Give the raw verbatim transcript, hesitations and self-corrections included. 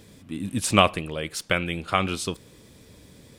it's nothing, like spending hundreds of